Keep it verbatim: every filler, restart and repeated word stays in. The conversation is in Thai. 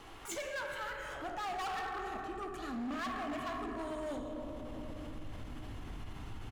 จริงเหรอคะว่าตายแล้วเป็นผู้หญิงที่ดูขลังมากเลยนะคะคุณครู